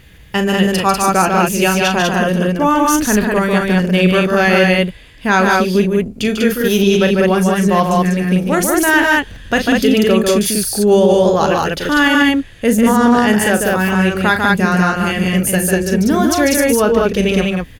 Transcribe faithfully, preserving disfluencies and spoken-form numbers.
And then, and then it talks about his young childhood in the Bronx, kind of growing up in the neighborhood, how he would do graffiti, but he wasn't involved in anything worse than that. But he didn't go to school a lot of the time. His mom ends up finally cracking down on him and sends him to military school at the beginning of